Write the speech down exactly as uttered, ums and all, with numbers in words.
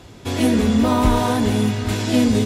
In the morning, in the